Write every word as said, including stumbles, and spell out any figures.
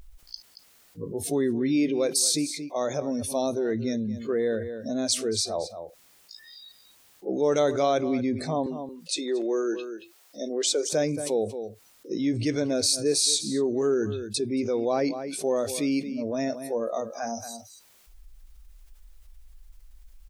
But before we read, let's seek our Heavenly Father again in prayer and ask for His help. Lord our God, we do come to your word, and we're so thankful that you've given us this, your word, to be the light for our feet and the lamp for our path.